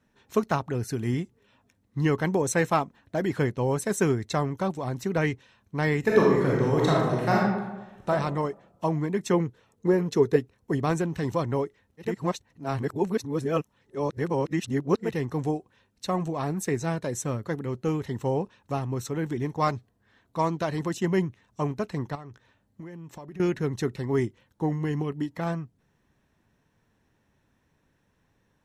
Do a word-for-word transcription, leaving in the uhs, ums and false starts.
phức tạp được xử lý. Nhiều cán bộ sai phạm đã bị khởi tố xét xử trong các vụ án trước đây, nay tiếp tục bị khởi tố trong vụ án khác. Tại Hà Nội, ông Nguyễn Đức Trung, nguyên Chủ tịch Ủy ban nhân dân thành phố Hà Nội, bị thành công vụ trong vụ án xảy ra tại Sở Kế hoạch và Đầu tư thành phố và một số đơn vị liên quan. Còn tại Thành phố Hồ Chí Minh, ông Tất Thành Cang, nguyên Phó Bí thư Thường trực Thành ủy cùng mười một bị can